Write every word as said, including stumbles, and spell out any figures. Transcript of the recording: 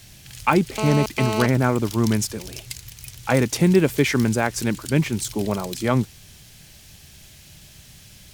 I panicked and ran out of the room instantly. I had attended a fisherman's accident prevention school when I was young.